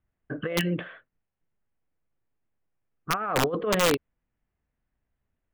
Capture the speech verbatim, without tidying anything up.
Trend. हाँ वो तो है।